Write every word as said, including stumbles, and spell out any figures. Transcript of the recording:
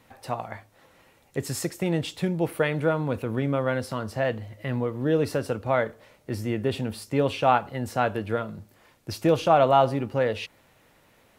Tar. It's a sixteen inch tunable frame drum with a Rema Renaissance head, and what really sets it apart is the addition of steel shot inside the drum. The steel shot allows you to play a